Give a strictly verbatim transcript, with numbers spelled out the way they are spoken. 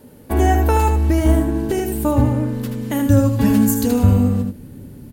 Never been before and opens door.